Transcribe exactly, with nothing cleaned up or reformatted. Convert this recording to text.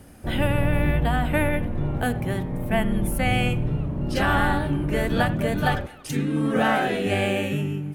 I heard, I heard a good friend say, John, good luck, good luck to Rye.